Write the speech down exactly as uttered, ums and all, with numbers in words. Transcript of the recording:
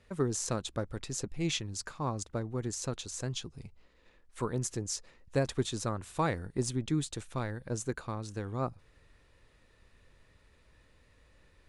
Whatever is such by participation is caused by what is such essentially. For instance, that which is on fire is reduced to fire as the cause thereof.